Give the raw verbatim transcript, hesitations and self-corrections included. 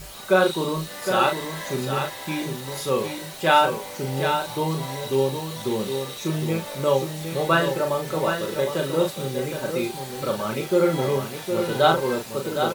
उपकार करून सात शून्य तीन स चार शून्य दोन दोन दोन शून्य नऊ मोबाईल क्रमांक वापरकर्त्याच्या लस नोंदणी खातीर प्रमाणीकरण म्हणून मतदार ओळखपत्र